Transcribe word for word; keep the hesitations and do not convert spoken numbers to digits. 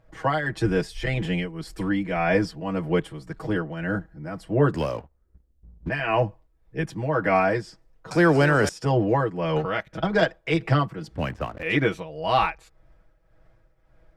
Prior to this changing, it was three guys, one of which was the clear winner, and that's Wardlow. Now, it's more guys. Clear winner is still Wardlow. Correct. I've got eight confidence points on it. Eight is a lot.